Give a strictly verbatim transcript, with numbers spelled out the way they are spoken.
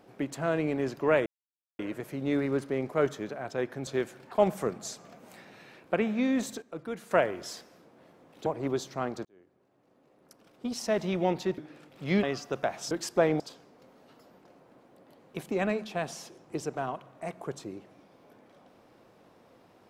be turning in his grave if he knew he was being quoted at a Conservative conference. But he used a good phrase to what he was trying to do. He said he wanted to unite the best. To explain, if the N H S is about equity,